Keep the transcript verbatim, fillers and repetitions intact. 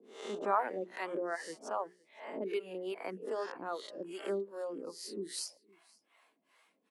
The jar, like Pandora herself, had been made and filled out of the ill will of Zeus.